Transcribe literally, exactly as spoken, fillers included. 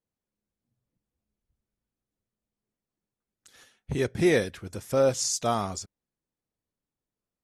He appeared with the first stars.